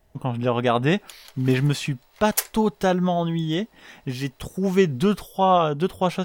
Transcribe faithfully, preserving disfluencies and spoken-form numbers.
quand je l'ai regardé, mais je me suis pas totalement ennuyé. J'ai trouvé deux trois deux trois choses